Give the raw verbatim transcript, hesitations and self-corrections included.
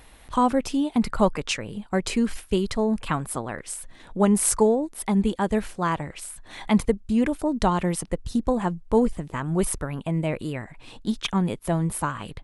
Poverty and coquetry are two fatal counselors. One scolds and the other flatters, and the beautiful daughters of the people have both of them whispering in their ear, each on its own side.